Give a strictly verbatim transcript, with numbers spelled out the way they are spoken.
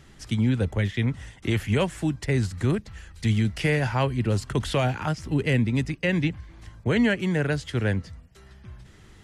asking you the question, if your food tastes good, do you care how it was cooked? So I asked Andy, Andy, when you're in a restaurant,